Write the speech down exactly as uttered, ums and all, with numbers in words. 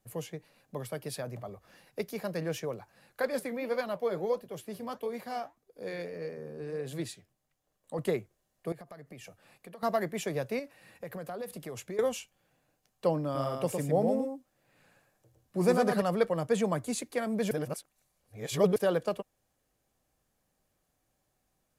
φώσει μπροστά και σε αντίπαλο. Εκεί είχαν τελειώσει όλα. Κάποια στιγμή βέβαια να πω εγώ ότι το στοίχημα το είχα ε, σβήσει. Οκ, okay, το είχα πάρει πίσω. Και το είχα πάρει πίσω γιατί εκμεταλλεύτηκε ο Σπύρος τον, Α, το, το θυμό μου που, που δεν άντεχα να βλέπω να παίζει ο Μακίσικ και να μην παίζει ο Τελεφτάς. Για σιγόντου τελευταία λεπτά το...